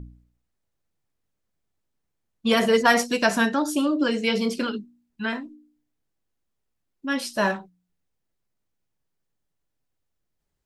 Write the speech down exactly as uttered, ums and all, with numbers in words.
E às vezes a explicação é tão simples e a gente que não, né? Mas tá.